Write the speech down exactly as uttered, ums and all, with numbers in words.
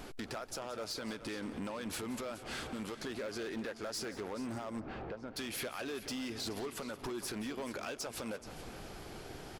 Die Tatsache, dass wir mit dem neuen Fünfer nun wirklich also in der Klasse gewonnen haben, das ist natürlich für alle, die sowohl von der Positionierung als auch von der